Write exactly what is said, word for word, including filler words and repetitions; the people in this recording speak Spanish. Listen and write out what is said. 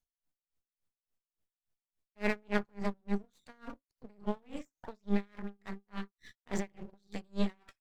Pero mira, pues a mí me gusta, como ves, cocinar, me encanta hacer repostería.